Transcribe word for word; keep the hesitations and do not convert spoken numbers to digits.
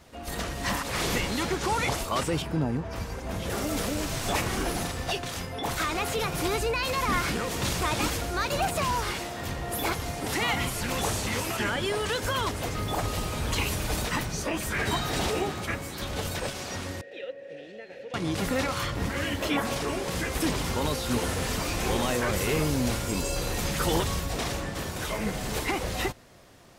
全力攻撃。風邪ひくなよ。話が通じないならただ無理でしょう。左右ルコみんながそばにいてくれるわ。この種目お前は永遠に来る。こう